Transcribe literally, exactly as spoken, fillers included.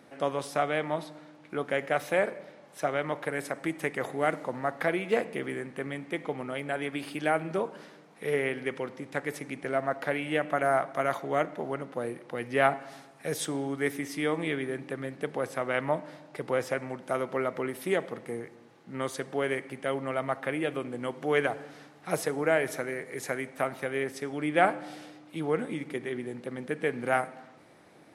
Todos sabemos lo que hay que hacer, sabemos que en esas pistas hay que jugar con mascarilla y que evidentemente, como no hay nadie vigilando, eh, el deportista que se quite la mascarilla para, para jugar, pues bueno, pues, pues ya es su decisión y evidentemente pues sabemos que puede ser multado por la policía, porque no se puede quitar uno la mascarilla donde no pueda asegurar esa, de, esa distancia de seguridad y bueno, y que evidentemente tendrá